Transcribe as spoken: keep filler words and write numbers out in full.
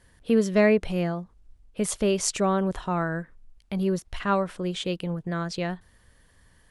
He was very pale, his face drawn with horror, and he was powerfully shaken with nausea.